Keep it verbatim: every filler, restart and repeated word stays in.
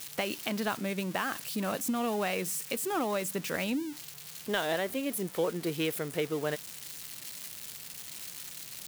they ended up moving back. You know, it's not always it's not always the dream. No, and I think it's important to hear from people when it